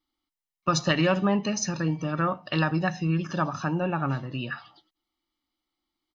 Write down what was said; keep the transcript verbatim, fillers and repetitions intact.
Posteriormente se reintegró en la vida civil trabajando en la ganadería.